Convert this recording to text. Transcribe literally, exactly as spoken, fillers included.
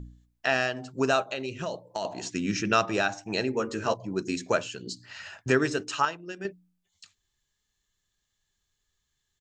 and without any help. Obviously, you should not be asking anyone to help you with these questions. There is a time limit